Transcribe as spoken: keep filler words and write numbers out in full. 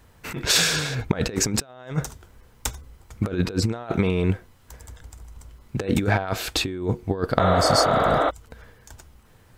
Might take some time, but it does not mean that you have to work unnecessarily.